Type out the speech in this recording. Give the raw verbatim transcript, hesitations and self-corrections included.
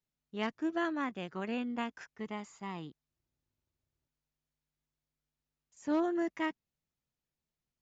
役場までご連絡ください。総務課